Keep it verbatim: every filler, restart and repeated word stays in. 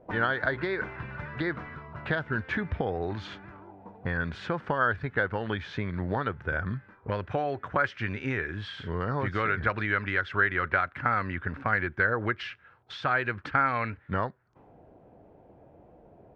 You know, I, I gave gave Catherine two polls, and so far I think I've only seen one of them. Well, the poll question is, well, if you go see. to W M D X radio dot com, you can find it there. Which side of town? No.